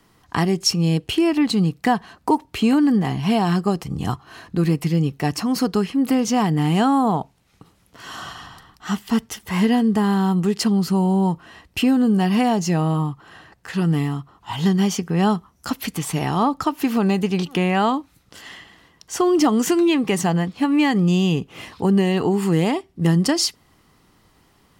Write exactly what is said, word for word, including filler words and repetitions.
아래층에 피해를 주니까 꼭 비 오는 날 해야 하거든요. 노래 들으니까 청소도 힘들지 않아요? 아파트 베란다 물청소 비 오는 날 해야죠. 그러네요. 얼른 하시고요. 커피 드세요. 커피 보내드릴게요. 송정숙님께서는 현미 언니 오늘 오후에 면접